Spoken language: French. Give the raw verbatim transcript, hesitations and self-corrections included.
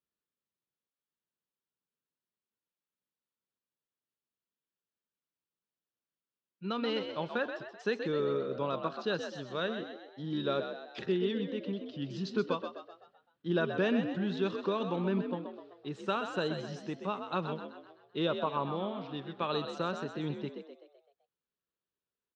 Non, mais en fait, tu sais que dans la partie à Steve Vai, il a créé une technique qui existe pas. Il a bend plusieurs cordes en même temps et ça, ça existait pas avant et apparemment, je l'ai vu parler de ça, c'était une technique